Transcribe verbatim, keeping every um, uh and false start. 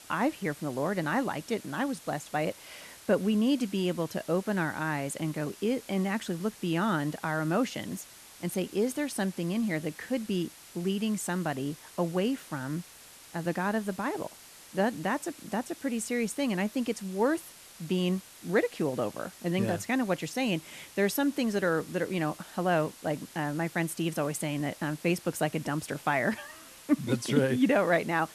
I hear from the Lord and I liked it and I was blessed by it. But we need to be able to open our eyes and go it, and actually look beyond our emotions and say, is there something in here that could be leading somebody away from uh, the God of the Bible? That that's a that's a pretty serious thing, and I think it's worth being ridiculed over. I think yeah. that's kind of what you're saying. There are some things that are that are you know, hello, like uh, my friend Steve's always saying that um, Facebook's like a dumpster fire. That's right. You know, right now.